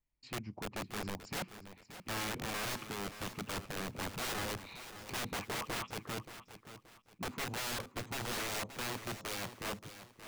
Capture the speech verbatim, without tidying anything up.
du côté positif. Et un autre, c'est tout à fait important, qui est important, c'est que il faut voir, il faut voir la fin que c'est en fait